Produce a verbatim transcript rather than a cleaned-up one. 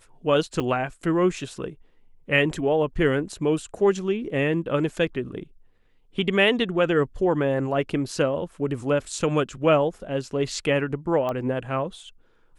was to laugh ferociously, and to all appearance most cordially and unaffectedly. He demanded whether a poor man like himself would have left so much wealth as lay scattered abroad in that house,